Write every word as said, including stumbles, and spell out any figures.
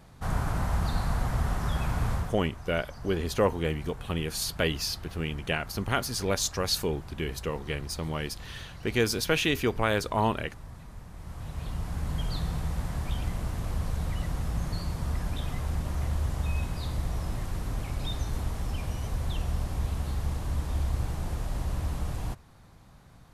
point that with a historical game you've got plenty of space between the gaps, and perhaps it's less stressful to do a historical game in some ways, because especially if your players aren't ex